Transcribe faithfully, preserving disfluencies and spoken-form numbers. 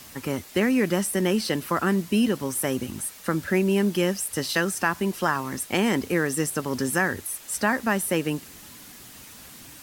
Market, they're your destination for unbeatable savings. From premium gifts to show-stopping flowers and irresistible desserts. Start by saving